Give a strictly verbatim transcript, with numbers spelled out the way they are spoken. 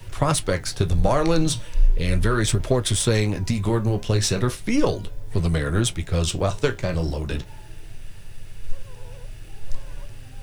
prospects to the Marlins, and various reports are saying Dee Gordon will play center field for the Mariners because, well, they're kind of loaded.